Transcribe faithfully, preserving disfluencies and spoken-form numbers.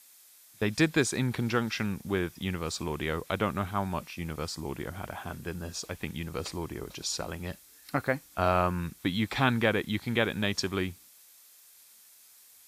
They did this in conjunction with Universal Audio. I don't know how much Universal Audio had a hand in this. I think Universal Audio are just selling it. Okay. Um, but you can get it. You can get it natively.